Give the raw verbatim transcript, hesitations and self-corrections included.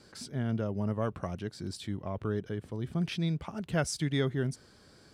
And uh, one of our projects is to operate a fully functioning podcast studio here in